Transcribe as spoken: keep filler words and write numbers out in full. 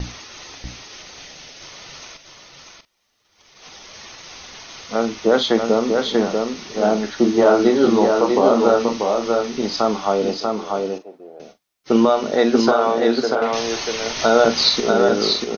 Evet, gerçekten gerçekten yani şu geldiğimiz nokta bazen bazen insan hayret insan hayret ediyor. Bundan elli sene elli sene öncesine evet evet